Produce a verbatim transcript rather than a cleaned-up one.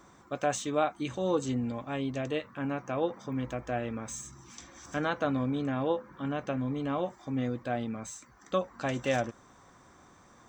私は異邦人の間であなたを褒めたたえます。あなたの皆を、あなたの皆を褒め歌います。と書いてある。